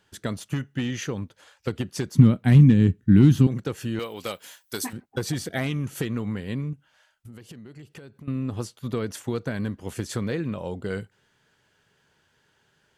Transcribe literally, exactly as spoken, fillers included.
Das ist ganz typisch und da gibt es jetzt nur eine Lösung dafür oder das, das ist ein Phänomen. Welche Möglichkeiten hast du da jetzt vor deinem professionellen Auge?